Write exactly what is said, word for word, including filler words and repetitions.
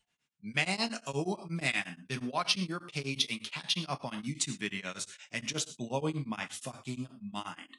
Man, oh man, been watching your page and catching up on YouTube videos and just blowing my fucking mind.